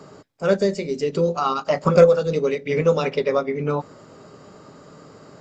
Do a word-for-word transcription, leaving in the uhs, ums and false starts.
তারা চাইছে কি, যেহেতু আহ, এখনকার কথা যদি বলি, বিভিন্ন মার্কেটে বা বিভিন্ন